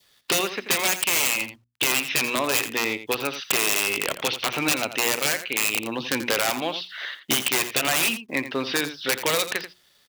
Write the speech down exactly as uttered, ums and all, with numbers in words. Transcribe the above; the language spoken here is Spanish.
todo ese tema que, que dicen, ¿no? De, de cosas que pues pasan en la Tierra, que no nos enteramos y que están ahí. Entonces recuerdo que